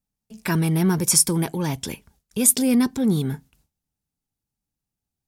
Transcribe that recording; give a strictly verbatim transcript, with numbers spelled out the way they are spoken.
kamenem, aby cestou neulétli. Jestli je naplním.